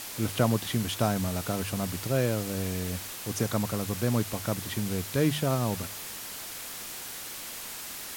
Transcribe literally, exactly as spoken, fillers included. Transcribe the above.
אלף תשע מאות תשעים ושתיים, הלהקה הראשונה ביטרייר, הוציאה כמה קלטות דמו, התפרקה ב-תשעים ותשע, או ב...